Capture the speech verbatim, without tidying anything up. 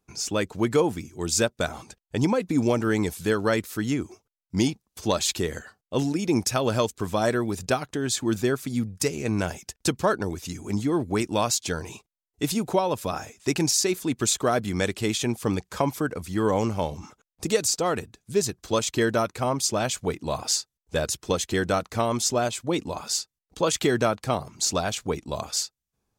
like Wegovy or Zepbound, and you might be wondering if they're right for you. Meet PlushCare, a leading telehealth provider with doctors who are there for you day and night to partner with you in your weight loss journey. If you qualify, they can safely prescribe you medication from the comfort of your own home. To get started, visit plushcare.com slash weight loss. That's plushcare.com slash weight loss. plushcare.com slash weight loss.